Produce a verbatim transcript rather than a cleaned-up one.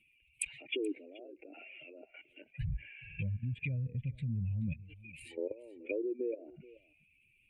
Atxogitara, eta... Guzkia ez datzen dena, homen. Gauden beha.